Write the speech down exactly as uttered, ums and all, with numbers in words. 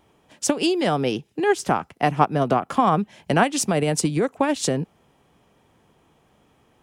So email me, nursetalk at hotmail dot com, and I just might answer your question